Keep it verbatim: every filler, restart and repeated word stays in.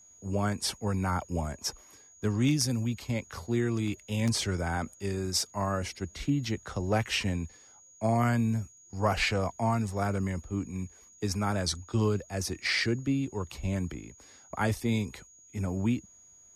once or not once. The reason we can't clearly answer that is our strategic collection on Russia, on Vladimir Putin, is not as good as it should be or can be. I think, you know, we